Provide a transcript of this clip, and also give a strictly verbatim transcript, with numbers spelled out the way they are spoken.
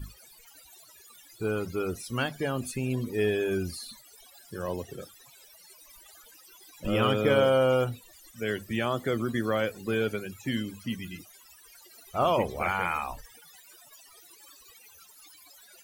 The the SmackDown team is here. I'll look it up. Bianca. Uh, there's Bianca, Ruby Riott, Liv, and then two T B D. Oh wow!